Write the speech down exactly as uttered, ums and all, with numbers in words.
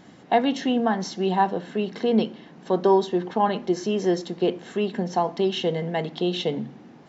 Every three months we have a free clinic for those with chronic diseases to get free consultation and medication